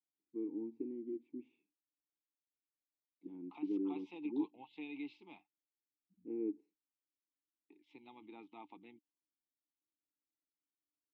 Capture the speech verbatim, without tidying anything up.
Böyle on seneyi geçmiş. Yani kaç kaç senedir on sene geçti mi? Evet. Senin ama biraz daha fazla. Benim